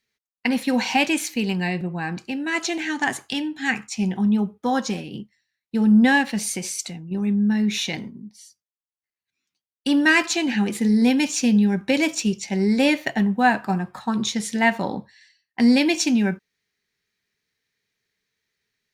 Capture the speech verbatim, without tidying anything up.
And if your head is feeling overwhelmed, imagine how that's impacting on your body, your nervous system, your emotions. Imagine how it's limiting your ability to live and work on a conscious level and limiting your